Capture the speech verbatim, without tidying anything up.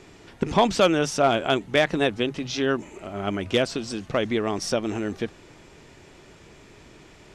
The pumps on this, uh, back in that vintage year, uh, my guess was it'd probably be around seven hundred fifty